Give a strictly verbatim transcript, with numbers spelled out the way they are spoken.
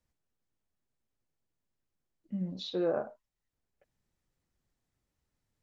嗯，是的。